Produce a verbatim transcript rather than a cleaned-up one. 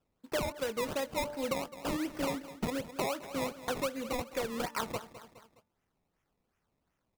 त्या प्रदेशाच्या पुढे इनफिल्ड आणि आउटफिल्ड असे विभाग केले आहेत.